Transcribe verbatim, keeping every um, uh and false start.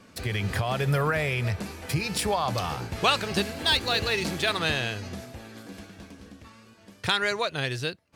Getting caught in the rain, Pete Schwaba. Welcome to Nightlight, ladies and gentlemen. Conrad, what night is it?